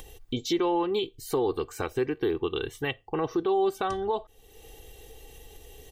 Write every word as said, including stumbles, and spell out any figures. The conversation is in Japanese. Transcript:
一郎に相続させるということですね。この不動産を